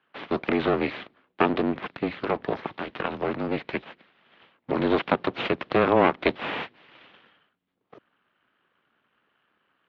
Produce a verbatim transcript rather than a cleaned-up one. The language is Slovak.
v krízových pandemických rokoch, aj teraz vojnových, keď bol nedostatok všetkého a keď